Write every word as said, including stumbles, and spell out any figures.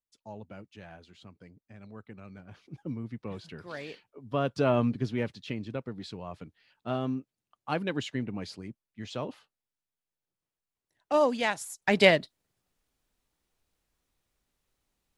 all about jazz or something, and I'm working on a, a movie poster. Great. But um, because we have to change it up every so often. Um, I've never screamed in my sleep. Yourself? Oh, yes, I did.